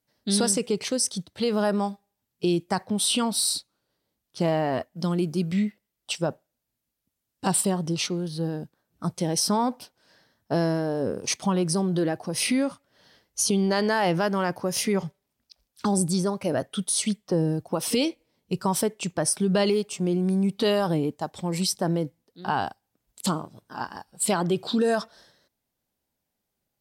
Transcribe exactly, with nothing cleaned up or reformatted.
Mmh. Soit c'est quelque chose qui te plaît vraiment et t'as conscience que dans les débuts, tu vas pas faire des choses intéressantes. Euh, je prends l'exemple de la coiffure. Si une nana, elle va dans la coiffure en se disant qu'elle va tout de suite euh, coiffer et qu'en fait, tu passes le balai, tu mets le minuteur et t'apprends juste à mettre, mmh. à, enfin, à faire des couleurs.